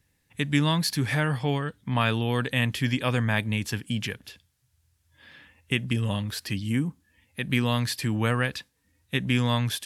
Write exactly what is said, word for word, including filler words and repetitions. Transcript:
It belongs to Herhor, my lord, and to the other magnates of Egypt. It belongs to you. It belongs to Weret. It belongs